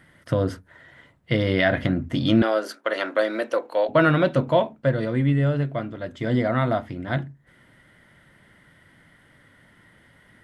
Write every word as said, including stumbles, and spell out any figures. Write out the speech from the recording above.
Todos eh, argentinos. Por ejemplo, a mí me tocó, bueno, no me tocó, pero yo vi videos de cuando las Chivas llegaron a la final.